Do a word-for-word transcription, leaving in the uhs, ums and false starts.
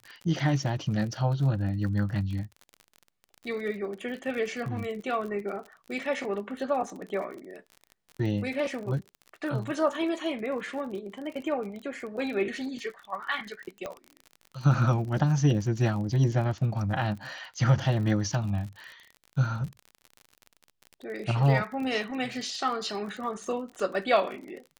一开始还挺难操作的，有没有感觉？有有有，就是特别是后面钓那个，嗯、我一开始我都不知道怎么钓鱼。对，我一开始我，我对、嗯、我不知道他，因为他也没有说明，他那个钓鱼就是我以为就是一直狂按就可以钓鱼。我当时也是这样，我就一直在那疯狂的按，结果他也没有上来。呃、对，是这样。后面后面是上小红书上搜怎么钓鱼，